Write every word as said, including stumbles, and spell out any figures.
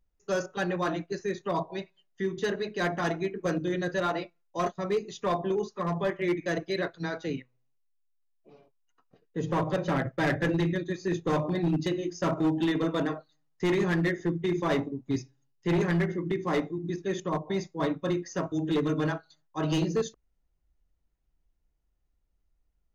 Discuss करने वाले किस स्टॉक में फ्यूचर में क्या टारगेट बनते हुए नजर आ रहे हैं और हमें स्टॉप लॉस कहां पर ट्रेड करके रखना चाहिए। स्टॉक का चार्ट पैटर्न देखें तो इस स्टॉक में नीचे एक सपोर्ट लेवल बना three hundred fifty five rupees three hundred fifty five rupees के स्टॉक में इस पॉइंट पर एक सपोर्ट लेवल बना और यहीं से